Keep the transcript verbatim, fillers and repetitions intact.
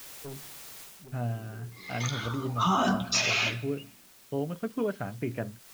อ่าอันนี้ผมก็ได้ยินมาเหมือนกันแบบมันพูดโอ้ไม่ค่อยพูดภาษาอังกฤษกัน